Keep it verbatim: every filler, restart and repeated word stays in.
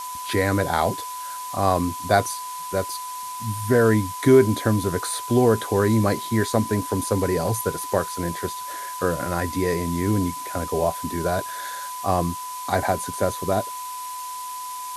jam it out. Um, that's that's very good in terms of exploratory. You might hear something from somebody else that it sparks an interest or an idea in you, and you can kind of go off and do that. Um, I've had success with that.